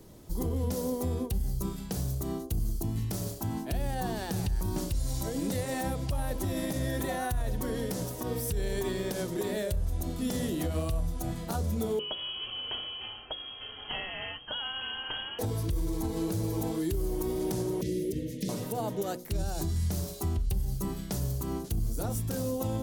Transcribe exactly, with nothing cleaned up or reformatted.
Не потерять бы в серебре ее одну, в облаках застыла.